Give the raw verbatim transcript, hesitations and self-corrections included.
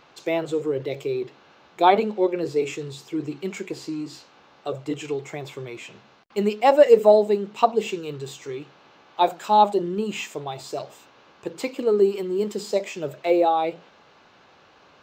spans over a decade, guiding organizations through the intricacies of digital transformation. In the ever-evolving publishing industry, I've carved a niche for myself, particularly in the intersection of A I